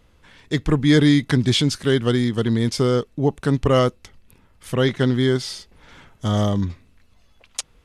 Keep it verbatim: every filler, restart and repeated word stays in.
Ek probeer die conditions kry wat die wat die mense oop kan praat, vry kan wees. Um